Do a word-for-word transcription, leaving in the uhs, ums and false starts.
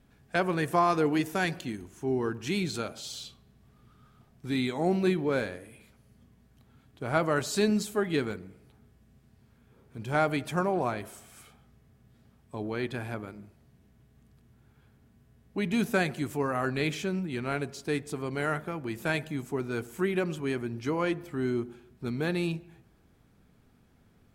Heavenly Father, we thank you for Jesus, the only way to have our sins forgiven and to have eternal life, a way to heaven. We do thank you for our nation, the United States of America. We thank you for the freedoms we have enjoyed through the many